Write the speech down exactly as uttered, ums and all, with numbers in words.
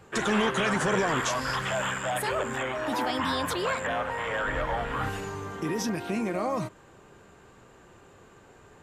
Tactical nuke ready for launch. So, did you find the answer yet? It isn't a thing at all.